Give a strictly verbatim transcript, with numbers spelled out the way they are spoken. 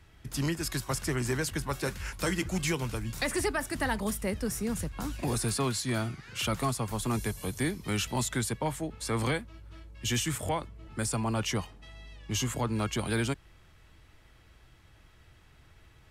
timide? Est-ce que c'est parce que tu es réservé? Est-ce que c'est parce que tu as eu des coups durs dans ta vie? Est-ce que c'est parce que tu as la grosse tête aussi? On ne sait pas. Ouais, c'est ça aussi. Hein. Chacun a sa façon d'interpréter. Mais je pense que c'est pas faux. C'est vrai. Je suis froid, mais c'est ma nature. Je suis froid de nature. Il y a des gens